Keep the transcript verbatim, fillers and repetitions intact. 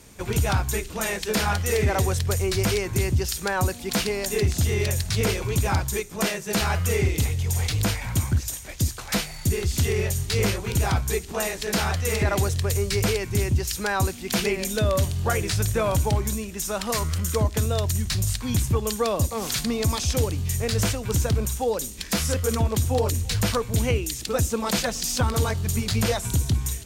We got big plans and ideas. Gotta whisper in your ear, dear, just smile if you care. This year, yeah, we got big plans and ideas. Take you anywhere, long as the face is clear. This year, yeah, we got big plans and ideas. Gotta whisper in your ear, dear, just smile if you care. Lady love, bright as a dove, all you need is a hug. From dark and love, you can squeeze, fill and rub. Uh, me and my shorty, and the silver seven forty. Sipping on a forty, purple haze, blessing my chest is shining like the B B S.